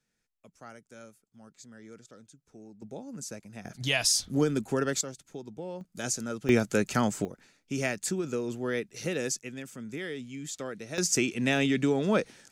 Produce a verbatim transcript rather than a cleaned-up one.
a product of Marcus Mariota starting to pull the ball in the second half. Yes. When the quarterback starts to pull the ball, that's another play you have to account for. He had two of those where it hit us, and then from there you start to hesitate, and now you're doing what?